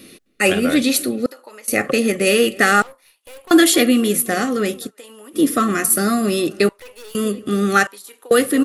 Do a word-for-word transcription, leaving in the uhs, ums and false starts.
Aí Verdade. livro de estudo, eu comecei a perder e tal. E quando eu chego em Miss Dalloway, que tem muita informação, e eu peguei um, um lápis de cor e fui